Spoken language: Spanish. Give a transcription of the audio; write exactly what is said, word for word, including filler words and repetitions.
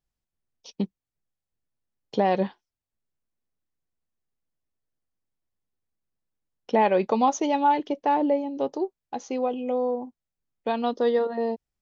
Claro, claro. ¿Y cómo se llamaba el que estabas leyendo tú? Así igual lo, lo anoto yo de...